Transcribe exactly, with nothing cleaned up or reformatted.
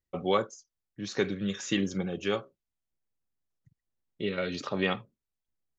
la boîte jusqu'à devenir sales manager. Et euh, j'ai travaillé un,